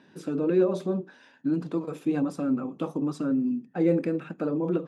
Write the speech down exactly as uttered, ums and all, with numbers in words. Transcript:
الصيدلية أصلًا إن أنت تُقف فيها مثلًا أو تاخد مثلًا أيًا كان حتى لو مبلغ